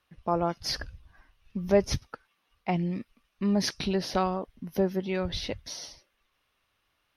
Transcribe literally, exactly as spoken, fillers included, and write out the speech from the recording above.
Polotsk, Vitebsk and Moskalica voivodeships.